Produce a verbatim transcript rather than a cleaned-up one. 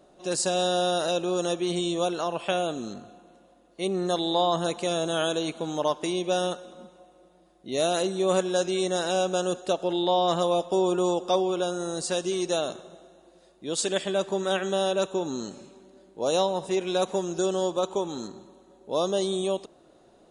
تساءلون به والأرحام إن الله كان عليكم رقيبا يا أيها الذين آمنوا اتقوا الله وقولوا قولا سديدا يصلح لكم أعمالكم ويغفر لكم ذنوبكم ومن يطع